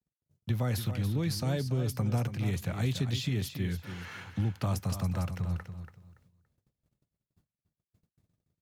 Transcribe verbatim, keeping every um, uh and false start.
device-urile lui să aibă standardele astea. Aici de ce este lupta asta a standardelor?